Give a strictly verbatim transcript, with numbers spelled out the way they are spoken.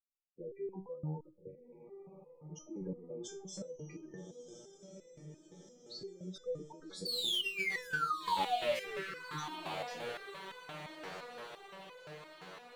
vaikkei kukaan odottele. Jos kuitenkin olisi saatu kiinni. Siinä olisi koulukodikset.